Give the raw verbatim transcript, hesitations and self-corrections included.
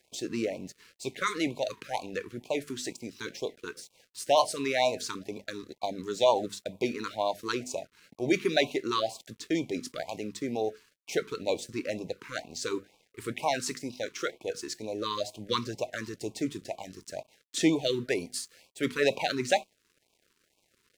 at the end. So currently we've got a pattern that if we play through sixteenth note triplets, starts on the A of something and um, resolves a beat and a half later. But we can make it last for two beats by adding two more triplet notes to the end of the pattern. So if we count sixteenth note triplets, it's going to last one to ta and ta, two to ta and ta, two whole beats. So we play the pattern exactly